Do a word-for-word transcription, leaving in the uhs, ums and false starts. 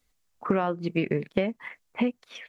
kuralcı bir ülke. Tek